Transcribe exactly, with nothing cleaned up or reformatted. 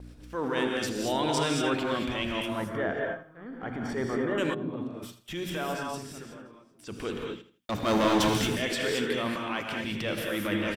for rent as long as I'm working on paying off my debt. I can save a minimum of two thousand six hundred dollars to put off my loans with the extra income. I can be debt-free by next